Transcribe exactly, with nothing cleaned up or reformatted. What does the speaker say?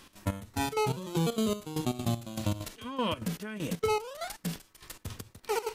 Oh, dang it.